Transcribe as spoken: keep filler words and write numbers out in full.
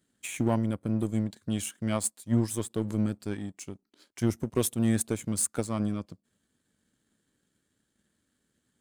siłami napędowymi tych mniejszych miast już został wymyty i czy, czy już po prostu nie jesteśmy skazani na te